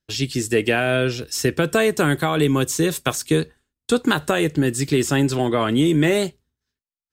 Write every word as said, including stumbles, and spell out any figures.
qui se dégage. C'est peut-être encore l'émotif parce que toute ma tête me dit que les Saints vont gagner, mais